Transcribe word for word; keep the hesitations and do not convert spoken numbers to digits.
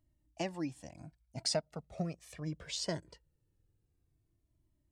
everything except for zero point three percent.